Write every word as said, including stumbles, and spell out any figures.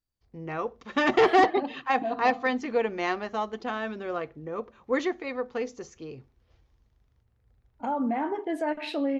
Nope. I have, I have friends who go to Mammoth all the time and they're like, nope. Where's your favorite place to ski? Oh, Mammoth is actually